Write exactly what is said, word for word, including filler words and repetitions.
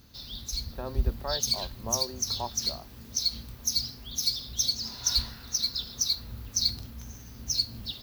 Tell me the price of Mali Kofta.